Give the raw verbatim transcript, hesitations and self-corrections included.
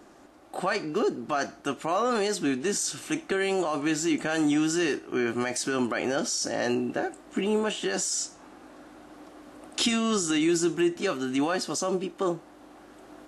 quite good, but the problem is with this flickering, obviously you can't use it with maximum brightness, and that pretty much just kills the usability of the device for some people.